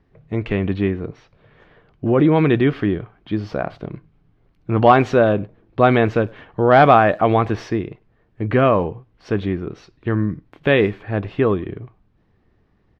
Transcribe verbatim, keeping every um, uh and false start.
and came to Jesus. "What do you want me to do for you?" Jesus asked him. And the blind said, blind man said, "Rabbi, I want to see." "Go," said Jesus, "your faith had healed you."